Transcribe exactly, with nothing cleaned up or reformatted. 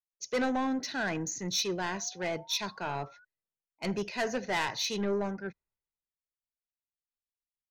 It's been a long time since she last read Chekhov, and because of that she no longer